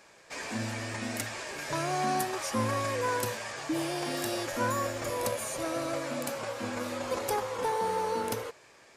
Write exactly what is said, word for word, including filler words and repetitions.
언제나 네 곁에서 느꼈던